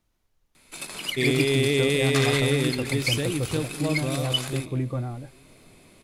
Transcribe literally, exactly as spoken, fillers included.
e il V sei poligonale.